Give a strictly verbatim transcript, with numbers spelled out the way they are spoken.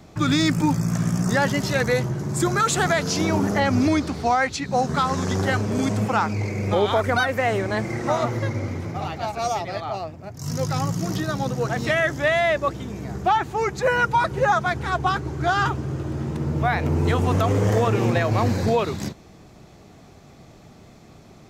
Tudo limpo e a gente vai ver se o meu chevetinho é muito forte ou o carro do Gui é muito fraco. Ou qual que é mais velho, né? Oh. Olha lá, vai lá, vai lá. Se meu carro não fundir na mão do Boquinha. Vai ferver, Boquinha. Vai fundir, Boquinha, vai acabar com o carro. Mano, eu vou dar um couro no Léo, mas um couro.